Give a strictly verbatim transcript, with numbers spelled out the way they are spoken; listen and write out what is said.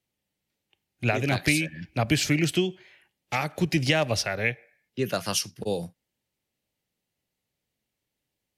Δηλαδή να πει, να πει στους φίλους του, άκου τι διάβασα ρε. Κοίτα, θα σου πω.